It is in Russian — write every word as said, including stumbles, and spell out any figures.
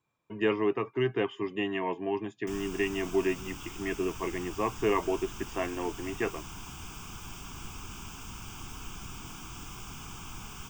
Поддерживает открытое обсуждение возможности внедрения более гибких методов организации работы специального комитета.